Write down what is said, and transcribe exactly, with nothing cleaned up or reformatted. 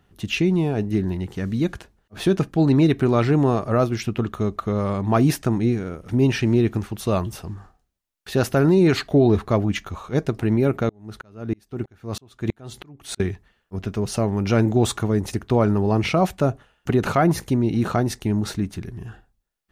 течение, отдельный некий объект. Все это в полной мере приложимо разве что только к маистам и в меньшей мере конфуцианцам. Все остальные школы, в кавычках, это пример, как мы сказали, историко-философской реконструкции вот этого самого джаньгосского интеллектуального ландшафта пред ханьскими и ханьскими мыслителями.